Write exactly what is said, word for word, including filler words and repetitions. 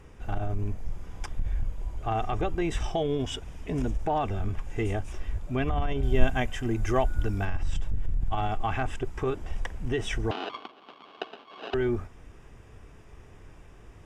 Um, uh, I've got these holes in the bottom here. When I uh, actually drop the mast, uh, I have to put this rod through